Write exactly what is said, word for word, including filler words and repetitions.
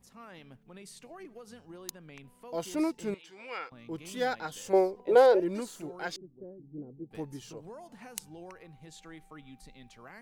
Ɔsono tuntum a otua aso na ne nufu ahyɛ gyina bepɔ bi so.